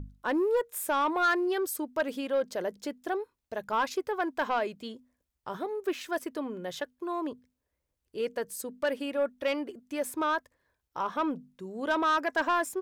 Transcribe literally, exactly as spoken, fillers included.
अन्यत् सामान्यं सूपर्हीरोचलच्चित्रं प्रकाशितवन्तः इति अहं विश्वसितुं न शक्नोमि। एतत् सूपर्हीरोट्रेण्ड् इत्यस्मात् अहं दूरम् आगतः अस्मि।